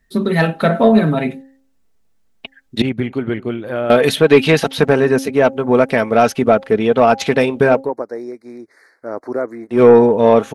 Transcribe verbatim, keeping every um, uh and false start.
तो कोई हेल्प कर पाओगे हमारी? जी बिल्कुल बिल्कुल। अ, इसमें देखिए, सबसे पहले जैसे कि आपने बोला कैमरास की बात करी है, तो आज के टाइम पे आपको पता ही है कि अ, पूरा वीडियो और